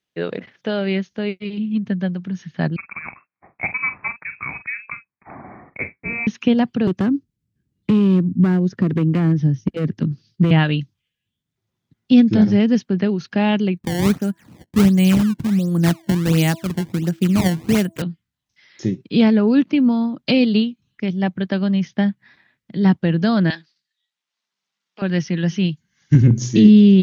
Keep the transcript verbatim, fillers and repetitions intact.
duele. Todavía estoy intentando procesarlo. Es que la prota eh, va a buscar venganza, ¿cierto? De Abby. Y entonces, claro, después de buscarla y todo eso, tienen como una pelea, por decirlo final, ¿cierto? Sí. Y a lo último, Ellie, que es la protagonista, la perdona, por decirlo así. Sí. Y